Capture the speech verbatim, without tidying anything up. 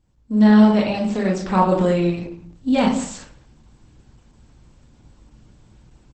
No, the answer is probably yes.